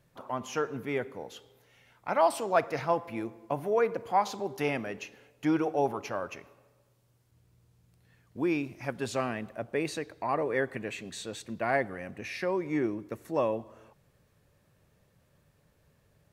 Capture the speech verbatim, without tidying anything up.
on certain vehicles. I'd also like to help you avoid the possible damage due to overcharging. We have designed a basic auto air conditioning system diagram to show you the flow